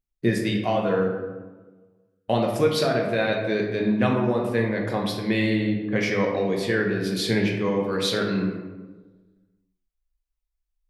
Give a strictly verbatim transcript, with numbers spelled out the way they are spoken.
is the other. On the flip side of that, the, the number one thing that comes to me, because you'll always hear it, is as soon as you go over a certain